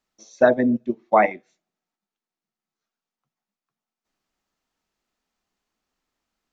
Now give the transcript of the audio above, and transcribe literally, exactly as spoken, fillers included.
seven to five.